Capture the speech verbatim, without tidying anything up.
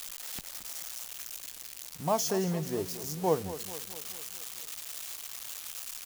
Маша и медведь сборник.